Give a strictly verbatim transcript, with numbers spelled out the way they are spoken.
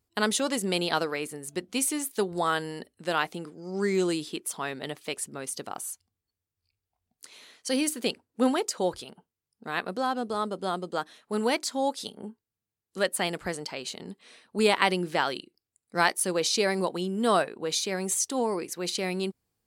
And I'm sure there's many other reasons, but this is the one that I think really hits home and affects most of us. So here's the thing. When we're talking, right, we're blah, blah, blah, blah, blah, blah, blah. When we're talking, let's say in a presentation, we are adding value, right? So we're sharing what we know. We're sharing stories. We're sharing in